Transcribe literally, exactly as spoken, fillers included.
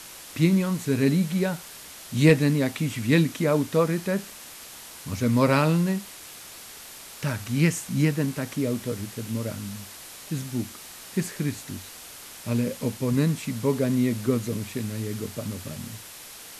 Pieniądz, religia, jeden jakiś wielki autorytet, może moralny? Tak, jest jeden taki autorytet moralny. To jest Bóg, to jest Chrystus. Ale oponenci Boga nie godzą się na Jego panowanie.